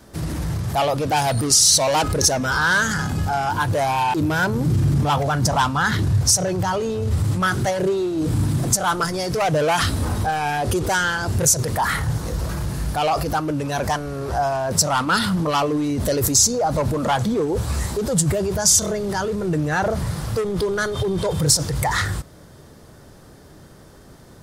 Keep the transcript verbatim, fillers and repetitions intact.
Kalau kita habis sholat berjamaah, uh, ada imam melakukan ceramah, seringkali materi ceramahnya itu adalah uh, kita bersedekah. Kalau kita mendengarkan uh, ceramah melalui televisi ataupun radio, itu juga kita seringkali mendengar tuntunan untuk bersedekah.